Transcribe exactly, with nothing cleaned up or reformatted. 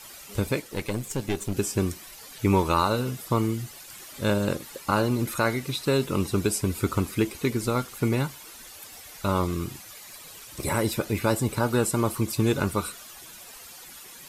Perfekt, ergänzt, hat jetzt ein bisschen die Moral von äh, allen in Frage gestellt und so ein bisschen für Konflikte gesorgt, für mehr. Ähm, ja, ich, ich weiß nicht, Kaguya-sama funktioniert einfach